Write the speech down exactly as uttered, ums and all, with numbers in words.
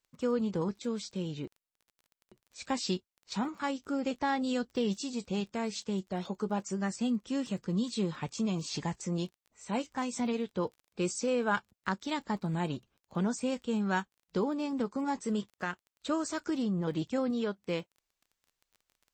況に同調している。しかし、上海クーデターによって一時停滞していた北伐がせんきゅうひゃくにじゅうはちねんしがつに再開されると、劣勢は明らかとなり、この政権は同年ろくがつみっか、張作霖の離京によって、